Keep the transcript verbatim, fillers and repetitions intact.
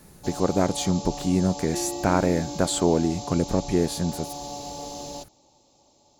ricordarci un pochino che stare da soli con le proprie sensazioni